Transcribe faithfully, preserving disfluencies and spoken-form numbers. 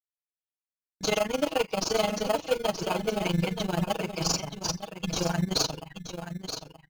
Jeroni de Requesens era fill natural de Berenguer Joan de Requesens i Joan de Soler.